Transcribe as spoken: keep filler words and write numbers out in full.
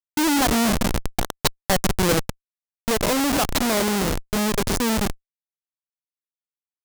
only got to know me when you were seeing